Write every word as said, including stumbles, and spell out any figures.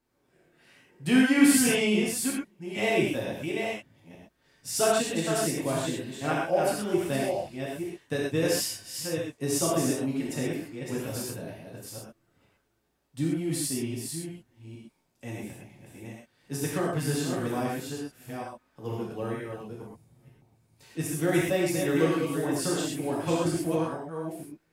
Do you see anything? Such an interesting question, and I ultimately think that this is something that we can take with us today. Do you see anything? Is the current position of your life a little bit blurry, or a little bit? Is the very things that you're looking for and searching for and hoping for,